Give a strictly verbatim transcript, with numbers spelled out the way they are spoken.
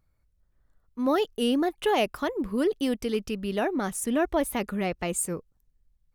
মই এইমাত্ৰ এখন ভুল ইউটিলিটি বিলৰ মাচুলৰ পইচা ঘূৰাই পাইছোঁ।